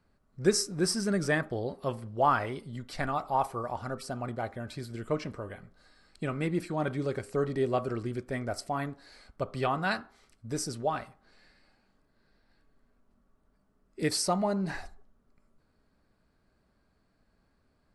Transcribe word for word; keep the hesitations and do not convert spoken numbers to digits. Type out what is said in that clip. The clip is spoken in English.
This, this is an example of why you cannot offer one hundred percent money back guarantees with your coaching program. You know, maybe if you want to do like a thirty day love it or leave it thing, that's fine. But beyond that, this is why. If someone,